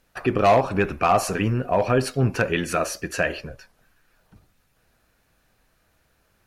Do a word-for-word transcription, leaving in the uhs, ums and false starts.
In Sprachgebrauch wird Bas-Rhin auch als Unterelsass bezeichnet.